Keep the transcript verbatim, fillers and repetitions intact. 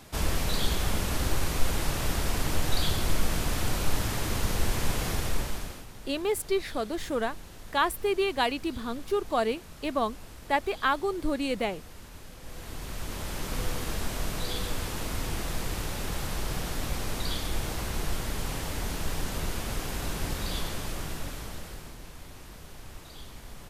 এমএসটির সদস্যরা কাস্তে দিয়ে গাড়িটি ভাঙচুর করে এবং তাতে আগুন ধরিয়ে দেয়।